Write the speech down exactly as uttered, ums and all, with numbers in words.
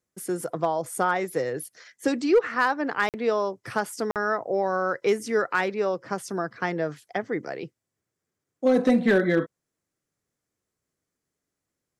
of all sizes. So do you have an ideal customer, or is your ideal customer kind of everybody? Well, I think you're you're